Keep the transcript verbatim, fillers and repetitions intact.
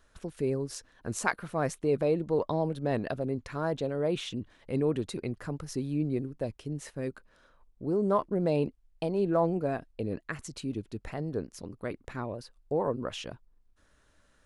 battlefields and sacrificed the available armed men of an entire generation in order to encompass a union with their kinsfolk, will not remain any longer in an attitude of dependence on the great powers or on Russia.